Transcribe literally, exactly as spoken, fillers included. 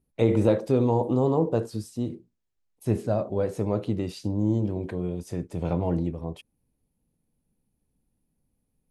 Exactement. Non, non, pas de souci. C'est ça, ouais, c'est moi qui définis, donc euh, c'était vraiment libre, hein.